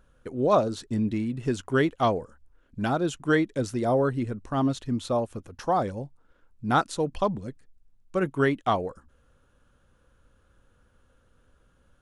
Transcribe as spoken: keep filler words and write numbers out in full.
It was, indeed, his great hour, not as great as the hour he had promised himself at the trial, not so public, but a great hour.